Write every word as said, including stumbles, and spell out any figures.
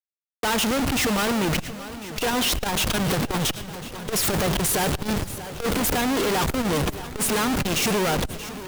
تاشگن کے شمال میں بھی چاش تاشقند تک پہنچ۔ اس فتح کے ساتھ ہی ترکستانی علاقوں میں اسلام کی شروعات